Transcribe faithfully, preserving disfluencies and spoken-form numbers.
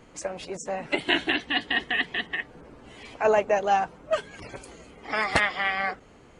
So she said. I like that laugh.